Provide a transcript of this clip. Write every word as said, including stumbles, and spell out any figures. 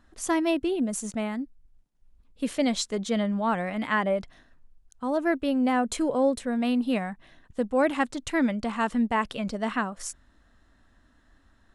"Perhaps I may be, Missus Mann." He finished the gin and water and added, "Oliver being now too old to remain here, the board have determined to have him back into the house."